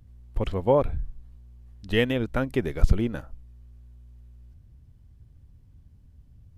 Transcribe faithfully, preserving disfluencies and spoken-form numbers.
Por favor, llene el tanque de gasolina.